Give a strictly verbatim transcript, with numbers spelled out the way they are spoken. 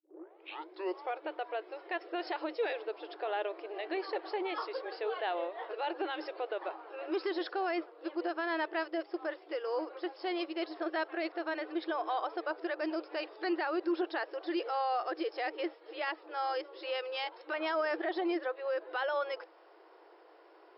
Otwarta ta placówka, Zosia chodziła już do przedszkola rok innego i się przenieśliśmy się udało. Bardzo nam się podoba. Myślę, że szkoła jest wybudowana naprawdę w super stylu. Przestrzenie widać, że są zaprojektowane z myślą o osobach, które będą tutaj spędzały dużo czasu, czyli o, o dzieciach. Jest jasno, jest przyjemnie. Wspaniałe wrażenie zrobiły balony.